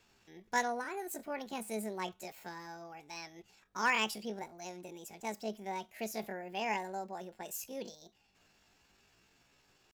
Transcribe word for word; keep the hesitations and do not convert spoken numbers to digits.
But a lot of the supporting cast isn't like Defoe or them, are actually people that lived in these hotels, particularly like Christopher Rivera, the little boy who plays Scooty.